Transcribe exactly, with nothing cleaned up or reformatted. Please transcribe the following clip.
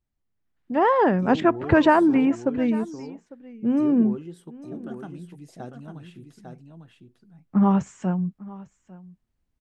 É, acho Eu que é porque eu hoje já sou, li eu sobre hoje isso. sou, eu Hum, hoje sou completamente viciado em Alma Chips, velho. nossa,